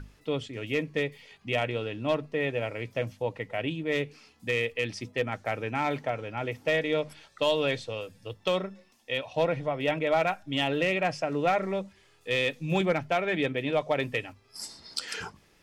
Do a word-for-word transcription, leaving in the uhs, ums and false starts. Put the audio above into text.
y oyentes, Diario del Norte, de la revista Enfoque Caribe, del Sistema Cardenal, Cardenal Estéreo, todo eso. Doctor eh, Jorge Fabián Guevara, me alegra saludarlo. Eh, muy buenas tardes, bienvenido a Cuarentena.